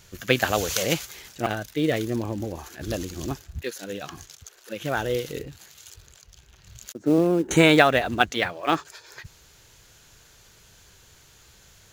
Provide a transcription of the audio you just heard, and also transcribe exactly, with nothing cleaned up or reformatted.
bây giờ là buổi thế đấy mà tí đây nó mà không mua lần này nó tiếp sau đây ạ để các bạn đây cứ khe giao để mặt trèo nó